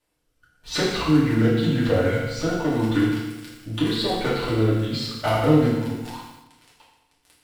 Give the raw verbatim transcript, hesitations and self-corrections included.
sept rue du Maquis du Val, cinquante-deux, deux cent quatre-vingt-dix à Indécourt.